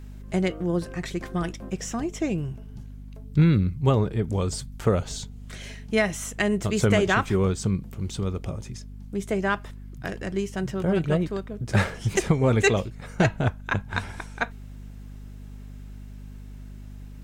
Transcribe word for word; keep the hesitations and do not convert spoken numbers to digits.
And it was actually quite exciting. Mm, well, it was for us. Yes, and Not we so stayed much up. If you were some, from some other parties. We stayed up at, at least until Very one o'clock, late. two o'clock. Until one o'clock.